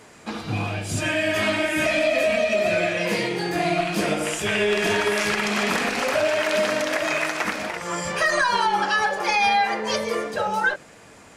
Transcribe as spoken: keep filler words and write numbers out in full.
I sing in the rain, just sing in the rain. Hello out there, this is Dora.